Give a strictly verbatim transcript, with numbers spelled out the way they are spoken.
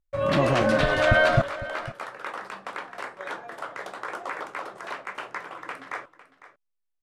No problem.